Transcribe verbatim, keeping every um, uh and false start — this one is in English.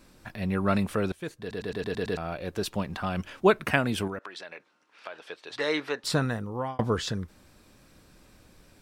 and you're running for the fifth district uh, at this point in time. What counties were represented by the fifth district? Davidson and Robertson.